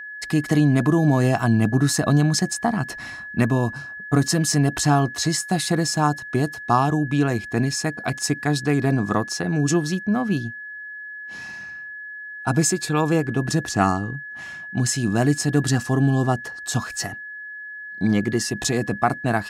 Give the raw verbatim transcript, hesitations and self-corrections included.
který nebudou moje a nebudu se o ně muset starat. Nebo proč jsem si nepřál tři sta šedesát pět párů bílejch tenisek, ať si každý den v roce můžu vzít nový. Aby si člověk dobře přál, musí velice dobře formulovat, co chce. Někdy si přejete partnera